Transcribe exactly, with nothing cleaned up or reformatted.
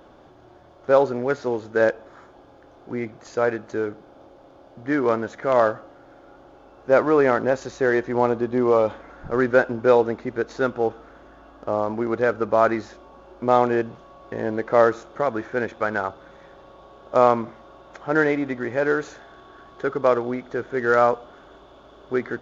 bells and whistles that we decided to do on this car that really aren't necessary if you wanted to do a, a revent and build and keep it simple. Um, we would have the bodies mounted and the car's probably finished by now. Um, one hundred eighty degree headers took about a week to figure out, week or